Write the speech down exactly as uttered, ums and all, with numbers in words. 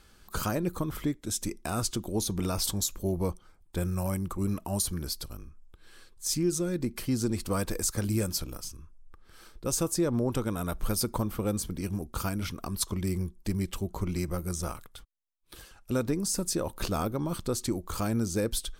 Ukraine-Konflikt ist die erste große Belastungsprobe der neuen grünen Außenministerin. Ziel sei, die Krise nicht weiter eskalieren zu lassen. Das hat sie am Montag in einer Pressekonferenz mit ihrem ukrainischen Amtskollegen Dmytro Kuleba gesagt. Allerdings hat sie auch klargemacht, dass die Ukraine selbst